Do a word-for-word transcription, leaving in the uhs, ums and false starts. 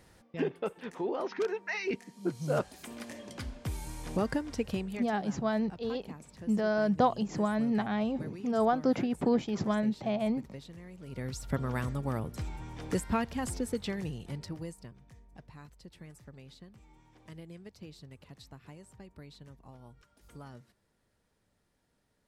Yeah. Who else could it be? So. Welcome to Came Here. Yeah, it's one eight. The dog is one nine. The one two three push is one ten. Visionary leaders from around the world. This podcast is a journey into wisdom, a path to transformation, and an invitation to catch the highest vibration of all, love.